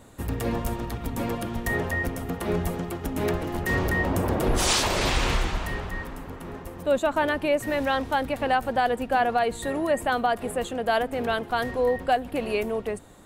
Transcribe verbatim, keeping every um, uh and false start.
Toshakhana case में इमरान खान के खिलाफ अदालती कार्रवाई शुरू। इस्लामाबाद की सेशन अदालत ने इमरान खान को कल के लिए नोटिस